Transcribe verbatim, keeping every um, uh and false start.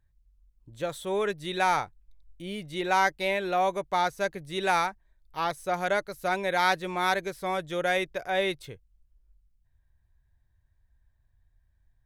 जशोर जिला, ई जिलाकेँ लगपासक जिला आ शहरक सङ्ग राजमार्ग सँ जोड़ैत अछि।